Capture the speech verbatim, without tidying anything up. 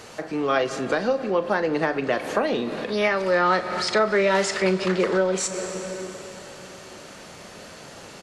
License. I hope you weren't planning on having that framed. Yeah, well, strawberry ice cream can get really